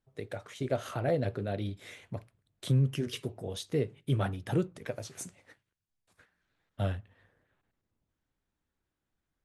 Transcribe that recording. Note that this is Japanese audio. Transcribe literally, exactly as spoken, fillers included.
って学費が払えなくなり、まあ、緊急帰国をして今に至るっていう形ですね。はい。